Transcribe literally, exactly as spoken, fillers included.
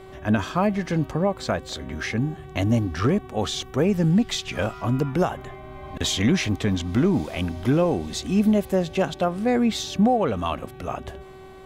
and a hydrogen peroxide solution, and then drip or spray the mixture on the blood. The solution turns blue and glows even if there's just a very small amount of blood.